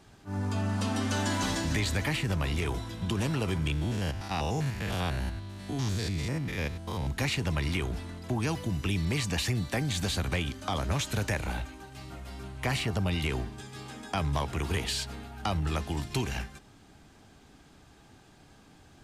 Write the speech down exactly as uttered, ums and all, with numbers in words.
Des de Caixa de Manlleu donem la benvinguda a Omca. Us desitgem que, amb Caixa de Manlleu, pugueu complir més de cent anys de servei a la nostra terra. Caixa de Manlleu, amb el progrés, amb la cultura.